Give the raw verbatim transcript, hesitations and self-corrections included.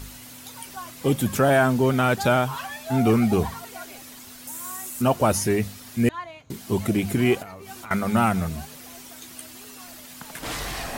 otu triangle na-acha ndụ ndụ nọkwasị n'okirikiri anụnụ anụnụ.